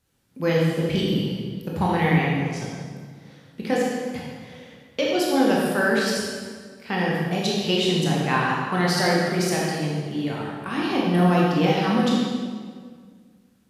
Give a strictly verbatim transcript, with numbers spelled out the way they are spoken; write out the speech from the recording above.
with the P E, the pulmonary embolism, because it was one of the first kind of educations I got when I started precepting in the E R. I had no idea how much